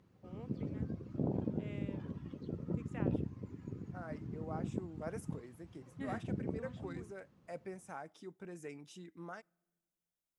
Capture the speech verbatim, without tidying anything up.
encontrem, né? É, o que, que você acha? Ai, eu acho várias coisas aqueles. Eu acho que a Eu primeira acho muito. coisa é pensar que o presente mais